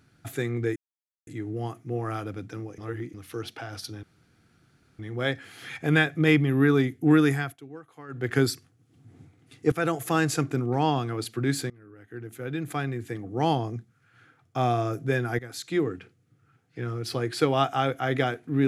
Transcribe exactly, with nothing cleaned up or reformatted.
nothing that you want more out of it than what you in the first pass in it anyway. And that made me really, really have to work hard, because if I don't find something wrong, I was producing a record, if I didn't find anything wrong, uh, then I got skewered. You know, it's like, so I, I, I got really